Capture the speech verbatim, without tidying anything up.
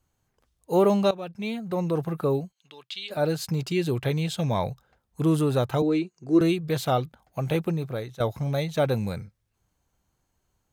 औरंगाबादनि दन्दरफोरखौ द'थि आरो स्निथि जौथाइनि समाव रुजुजाथावै गुरै बेसाल्ट अन्थाइफोरनिफ्राय जावखांनाय जादोंमोन।